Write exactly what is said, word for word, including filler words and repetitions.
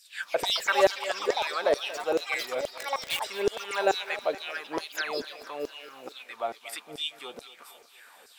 At kaya kaya kaya wala talaga yun. Sino lang lalaki pag may tayo itong, di ba, music video.